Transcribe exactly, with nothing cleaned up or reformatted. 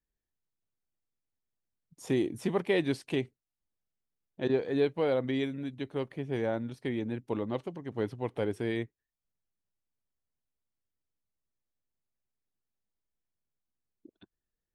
Sí, sí, porque ellos, ¿qué? Ellos, ellos podrán vivir, en- yo creo que serían los que viven en el Polo Norte porque pueden soportar ese...